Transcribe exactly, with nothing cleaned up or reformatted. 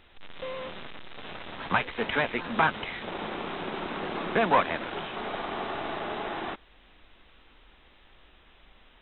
Makes the traffic bunch. Then what happens?